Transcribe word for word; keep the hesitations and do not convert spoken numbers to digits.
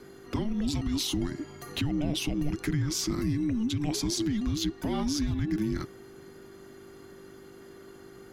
Então nos abençoe, que o nosso amor cresça e inunde nossas vidas de paz e alegria.